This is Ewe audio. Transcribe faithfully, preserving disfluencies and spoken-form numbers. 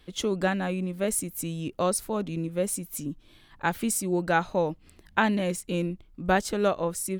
Tso Ghana University yi Oxford University, afi si wogaxɔ Honors in Bachelor of